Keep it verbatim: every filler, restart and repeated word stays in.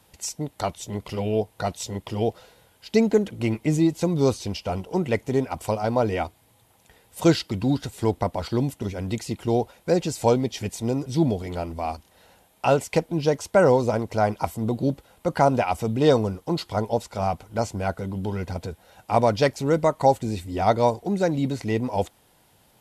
Katzenklo, Katzenklo. Stinkend ging Issi zum Würstchenstand und leckte den Abfalleimer leer. Frisch geduscht flog Papa Schlumpf durch ein Dixie-Klo, welches voll mit schwitzenden Sumo-Ringern war. Als Captain Jack Sparrow seinen kleinen Affen begrub, bekam der Affe Blähungen und sprang aufs Grab, das Merkel gebuddelt hatte. Aber Jack the Ripper kaufte sich Viagra, um sein Liebesleben auf